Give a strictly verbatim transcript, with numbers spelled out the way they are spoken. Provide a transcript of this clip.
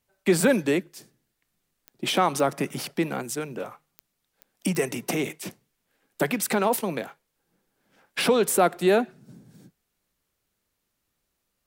gesündigt. Die Scham sagte, ich bin ein Sünder. Identität. Da gibt es keine Hoffnung mehr. Schuld sagt dir,